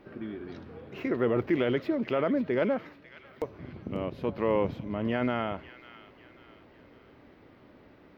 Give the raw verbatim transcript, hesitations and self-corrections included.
Y revertir la elección, claramente, ganar. Nosotros mañana